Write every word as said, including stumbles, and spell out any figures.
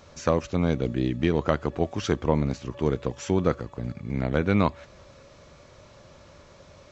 Saopšteno je da bi bilo kakav pokušaj promene strukture tog suda, kako je navedeno,